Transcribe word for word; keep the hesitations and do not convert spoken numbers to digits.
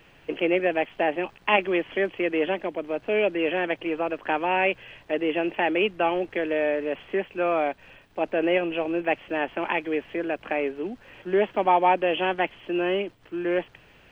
une clinique de vaccination à Graceffield. Il y a des gens qui n'ont pas de voiture, des gens avec les heures de travail, euh, des jeunes familles. Donc, le, le six, là, euh, va tenir une journée de vaccination à Graceffield le treize août. Plus qu'on va avoir de gens vaccinés, plus